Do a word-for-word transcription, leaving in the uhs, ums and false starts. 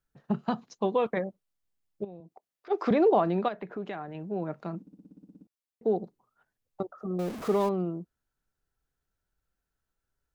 저걸 배워 어 그냥 그리는 거 아닌가 했더니 그게 아니고 약간 고 어 그 그런